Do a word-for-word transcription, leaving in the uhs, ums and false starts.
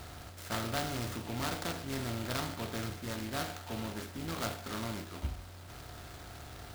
Saldaña y su comarca tienen gran potencialidad como destino gastronómico.